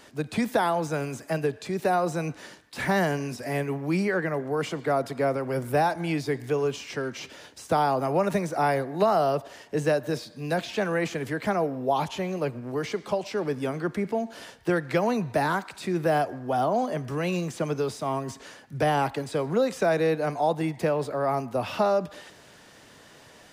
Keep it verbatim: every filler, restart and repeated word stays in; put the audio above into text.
the two thousands and the two thousand tens, and we are going to worship God together with that music, Village Church style. Now, one of the things I love is that this next generation, if you're kind of watching like worship culture with younger people, they're going back to that well and bringing some of those songs back. And so really excited. Um, all the details are on the hub.